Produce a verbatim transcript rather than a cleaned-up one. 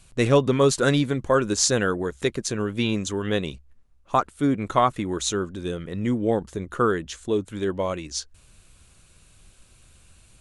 They held the most uneven part of the center where thickets and ravines were many. Hot food and coffee were served to them, and new warmth and courage flowed through their bodies.